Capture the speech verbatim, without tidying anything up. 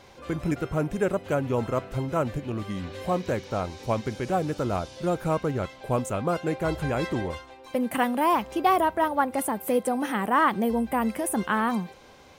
เป็นผลิตภัณฑ์ที่ได้รับการยอมรับทั้งด้านเทคโนโลยีความแตกต่างความเป็นไปได้ในตลาดราคาประหยัดความสามารถในการขยายตัวเป็นครั้งแรกที่ได้รับรางวัลกษัตริย์เซจงมหาราชในวงการเครื่องสำอาง